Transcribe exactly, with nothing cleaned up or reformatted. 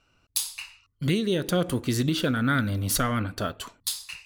mbili ya tatu ukizidisha na nane ni sawa na tatu.